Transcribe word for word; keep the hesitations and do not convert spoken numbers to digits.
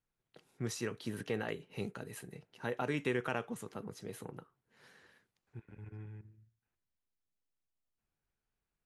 むしろ気づけない変化ですね。はい、歩いてるからこそ楽しめそうな。うーん。